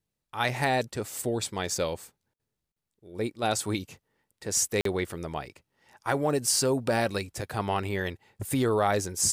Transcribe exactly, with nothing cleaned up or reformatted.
I had to force myself late last week to stay away from the mic. I wanted so badly to come on here and theorize and